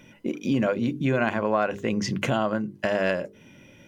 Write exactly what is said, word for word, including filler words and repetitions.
you know, you, you and I have a lot of things in common. Uh,